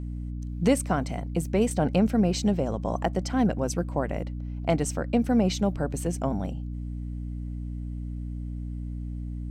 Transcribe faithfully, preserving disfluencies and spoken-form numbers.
This content is based on information available at the time it was recorded and is for informational purposes only.